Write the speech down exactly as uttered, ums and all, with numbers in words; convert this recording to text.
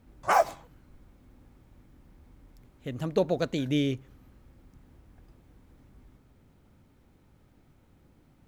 เห็นทำตัวปกติดี